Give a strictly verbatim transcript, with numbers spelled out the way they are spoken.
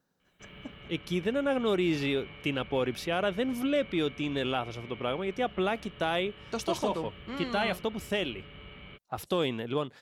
Εκεί δεν αναγνωρίζει την απόρριψη, άρα δεν βλέπει ότι είναι λάθος αυτό το πράγμα, γιατί απλά κοιτάει το στόχο, το στόχο. Mm. Κοιτάει αυτό που θέλει. Αυτό είναι. Λοιπόν,